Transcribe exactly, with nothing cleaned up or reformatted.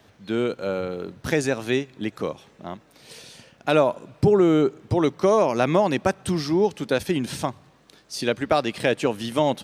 de euh, préserver les corps. Hein. Alors, pour le, pour le corps, la mort n'est pas toujours tout à fait une fin. Si la plupart des créatures vivantes